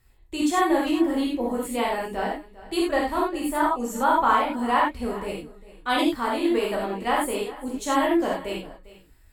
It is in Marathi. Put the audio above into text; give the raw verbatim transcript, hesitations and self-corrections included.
तिच्या नवीन घरी पोहोचल्यानंतर ती प्रथम तिचा उजवा पाय घरात ठेवते आणि खालील वेदमंत्राचे उच्चारण करते.